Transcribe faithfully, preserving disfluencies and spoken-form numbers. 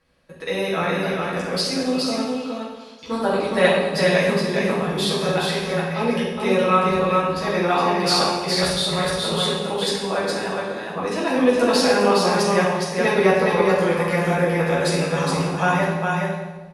Että ei aina, ei aina voi silloinkaan. Mä oon itse ihmisille ihan pystytellä ainakin kerran Selina Aukissa kirjastossa maistossa opiskeluaikana. Mä olin siellä hyllyttämässä ja nollaisesti ja ne jättöjä tuli tekemään tietoja siihen vähän siihen päähän.